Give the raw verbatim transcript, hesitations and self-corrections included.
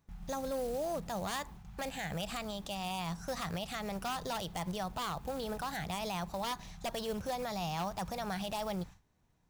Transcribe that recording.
เรารู้แต่ว่ามันหาไม่ทันไงแกคือหาไม่ทันมันก็รออีกแป๊บเดียวเปล่าพรุ่งนี้มันก็หาได้แล้วเพราะว่าเราไปยืมเพื่อนมาแล้วแต่เพื่อนเอามาให้ได้วันนี้